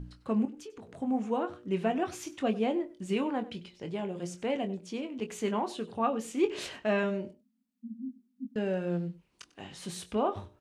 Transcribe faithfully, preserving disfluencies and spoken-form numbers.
comme outil pour promouvoir les valeurs citoyennes et olympiques, c'est-à-dire le respect, l'amitié, l'excellence, je crois aussi. Euh, euh, ce sport